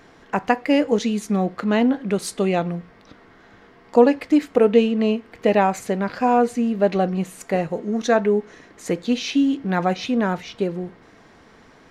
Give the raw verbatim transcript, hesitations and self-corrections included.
a také oříznou kmen do stojanu. Kolektiv prodejny, která se nachází vedle městského úřadu, se těší na vaši návštěvu.